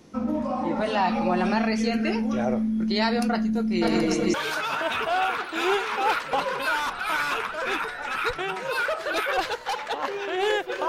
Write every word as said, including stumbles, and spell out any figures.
Y fue la, como la más reciente. Claro. Porque ya había un ratito que...